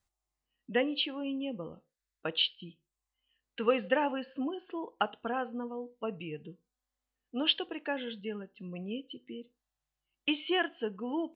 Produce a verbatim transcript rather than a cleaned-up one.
Да ничего и не было, почти. Твой здравый смысл отпраздновал победу. Но что прикажешь делать мне теперь? И сердце глупо